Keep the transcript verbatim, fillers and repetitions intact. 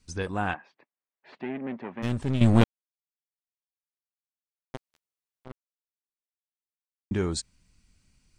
that last statement of Anthony Windows